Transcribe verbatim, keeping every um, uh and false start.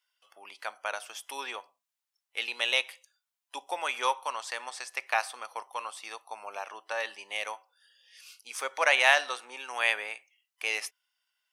publican para su estudio. Elimelech, tú como yo conocemos este caso mejor conocido como la ruta del dinero, y fue por allá del dos mil nueve que